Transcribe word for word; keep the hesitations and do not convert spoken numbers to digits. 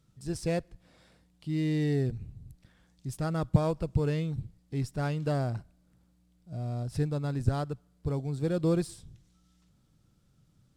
dezessete, que está na pauta, porém está ainda uh, sendo analisada por alguns vereadores.